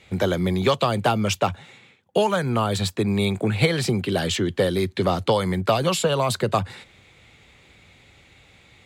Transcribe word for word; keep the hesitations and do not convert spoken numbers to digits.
jotain tämmöistä olennaisesti niin kuin helsinkiläisyyteen liittyvää toimintaa, jos ei lasketa